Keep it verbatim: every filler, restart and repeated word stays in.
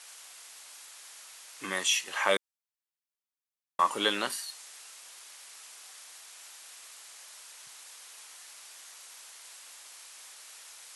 ماشي الحاجة مع كل الناس.